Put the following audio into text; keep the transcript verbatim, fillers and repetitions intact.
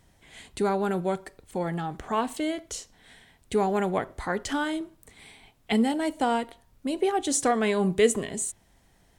Do I want to work for a nonprofit? Do I want to work part-time? And then I thought, maybe I'll just start my own business.